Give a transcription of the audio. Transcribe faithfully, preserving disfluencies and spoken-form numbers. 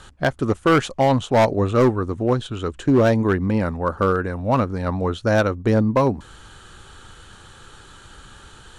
After the first onslaught was over, the voices of two angry men were heard, and one of them was that of Ben Bowman.